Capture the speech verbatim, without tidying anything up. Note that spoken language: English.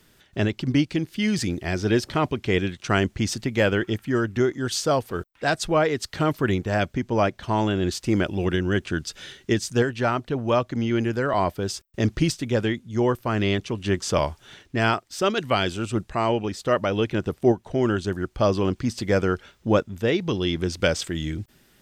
And it can be confusing, as it is complicated to try and piece it together if you're a do-it-yourselfer. That's why it's comforting to have people like Colin and his team at Lord and Richards. It's their job to welcome you into their office and piece together your financial jigsaw. Now, some advisors would probably start by looking at the four corners of your puzzle and piece together what they believe is best for you.